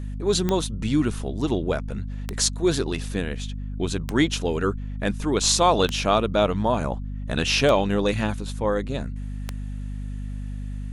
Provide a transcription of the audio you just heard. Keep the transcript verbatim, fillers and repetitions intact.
It was a most beautiful little weapon, exquisitely finished. It was a breech loader and threw a solid shot about a mile, and a shell nearly half as far again.